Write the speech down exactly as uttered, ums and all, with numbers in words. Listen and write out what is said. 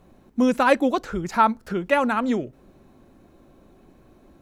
มือซ้ายกูก็ถือชามถือแก้วน้ำอยู่